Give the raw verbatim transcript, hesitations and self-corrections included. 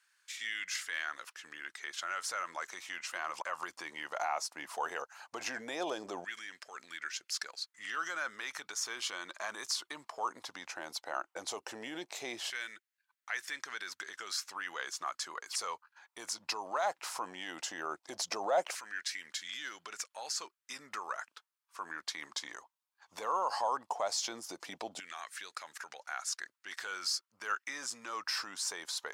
huge fan of communication. I know I've said I'm like a huge fan of everything you've asked me for here, but you're nailing the really important leadership skills. You're going to make a decision, and it's important to be transparent. And so communication, I think of it as it goes three ways, not two ways. So it's direct from you to your, it's direct from your team to you, but it's also indirect from your team to you. There are hard questions that people do not feel comfortable asking because there is no true safe space.